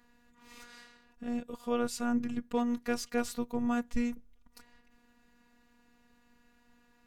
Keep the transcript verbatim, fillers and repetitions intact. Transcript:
Ε, ο Χορασάντη λοιπόν κασκά στο κομμάτι